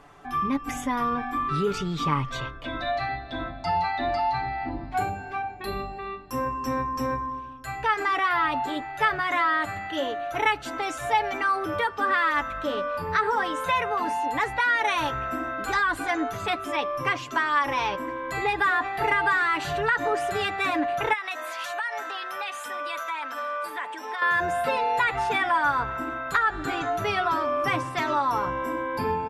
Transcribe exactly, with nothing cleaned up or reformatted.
Napsal Jiří Žáček. Kamarádi, kamarádky, račte se mnou do pohádky. Ahoj, servus, nazdárek. Já jsem přece Kašpárek. Levá, pravá, šlapu světem, ranec švandy nesu dětem. Zaťukám si na čelo, aby bylo veselo.